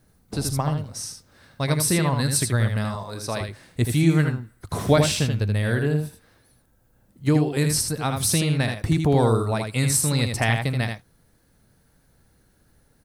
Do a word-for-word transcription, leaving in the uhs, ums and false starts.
just mindless. Like, like I'm seeing on Instagram now, is like if you even question the narrative, you'll inst- I'm seeing that people are like instantly attacking that